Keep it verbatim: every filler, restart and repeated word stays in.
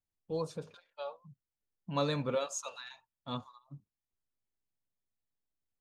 Poxa, que legal. Uma lembrança, né? Aham.